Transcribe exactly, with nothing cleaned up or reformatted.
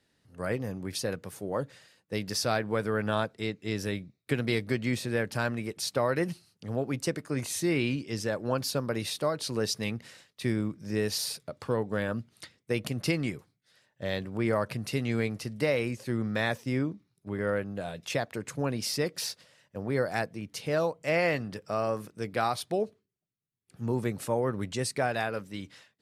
right? And we've said it before. They decide whether or not it is a going to be a good use of their time to get started. And what we typically see is that once somebody starts listening to this program, they continue. And we are continuing today through Matthew. We are in uh, chapter twenty-six, and we are at the tail end of the gospel. Moving forward, we just got out of the